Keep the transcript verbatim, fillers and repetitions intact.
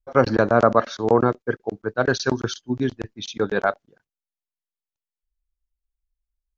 traslladar a Barcelona per completar els seus estudis de fisioteràpia.